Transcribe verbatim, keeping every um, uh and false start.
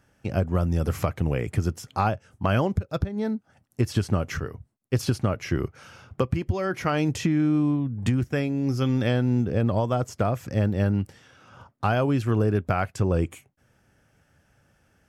I'd run the other fucking way because it's I my own p- opinion. It's just not true. It's just not true. But people are trying to do things and and and all that stuff. And and I always relate it back to like